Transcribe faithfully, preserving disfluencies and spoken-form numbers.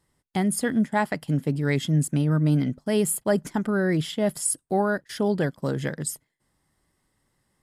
and certain traffic configurations may remain in place, like temporary shifts or shoulder closures.